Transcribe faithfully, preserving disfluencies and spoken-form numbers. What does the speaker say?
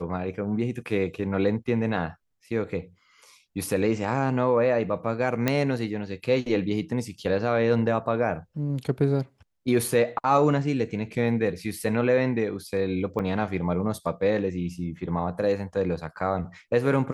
marica, un viejito que, que no le entiende nada, ¿sí o qué? Y usted le dice, ah, no, vea, ahí va a pagar menos y yo no sé qué, y el viejito ni siquiera sabe dónde va a pagar. Mm, qué pesar. Y usted aún así le tiene que vender. Si usted no le vende, usted lo ponían a firmar unos papeles y si firmaba tres, entonces lo sacaban. Eso era un